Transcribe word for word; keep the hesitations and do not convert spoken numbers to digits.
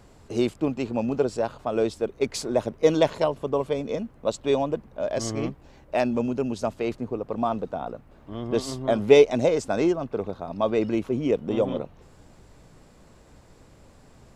heeft toen tegen mijn moeder gezegd van luister, ik leg het inleggeld voor dolfijn in, was tweehonderd uh, S G. Mm-hmm. En mijn moeder moest dan vijftien gulden per maand betalen. Mm-hmm, dus, mm-hmm. en, wij, en hij is naar Nederland teruggegaan, maar wij bleven hier, de jongeren. Mm-hmm.